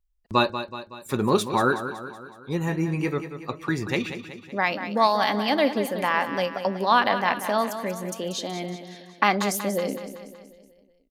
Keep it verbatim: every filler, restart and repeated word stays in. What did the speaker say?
But, but, but for the most part, you didn't have to even give a, a presentation. Right. right. Well, and the other piece of that, like a lot of that sales presentation and just the